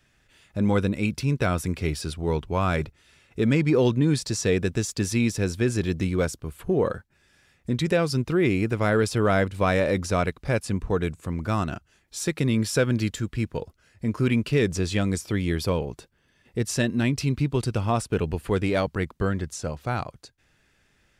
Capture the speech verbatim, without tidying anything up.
and more than eighteen thousand cases worldwide. It may be old news to say that this disease has visited the U S before. In two thousand three, the virus arrived via exotic pets imported from Ghana, sickening seventy-two people, including kids as young as three years old. It sent nineteen people to the hospital before the outbreak burned itself out.